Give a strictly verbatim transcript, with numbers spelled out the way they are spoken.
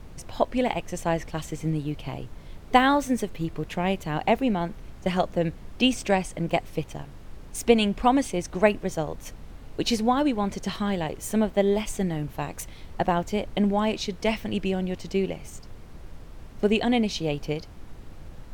Popular exercise classes in the U K. Thousands of people try it out every month to help them de-stress and get fitter. Spinning promises great results, which is why we wanted to highlight some of the lesser known facts about it and why it should definitely be on your to-do list. For the uninitiated,